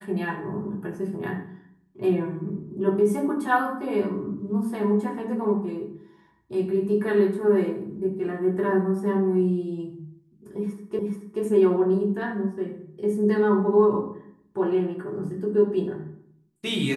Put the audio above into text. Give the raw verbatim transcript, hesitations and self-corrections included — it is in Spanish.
genial, ¿no? Me parece genial. Eh, lo que sí he escuchado es que, no sé, mucha gente como que eh, critica el hecho de, de que las letras no sean muy, es, que, es- qué sé yo, bonitas, no sé. Es un tema un poco polémico, no sé, ¿tú qué opinas? Sí,